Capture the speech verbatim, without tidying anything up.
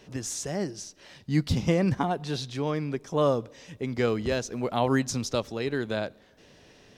this says. You cannot just join the club and go, yes, and I'll read some stuff later that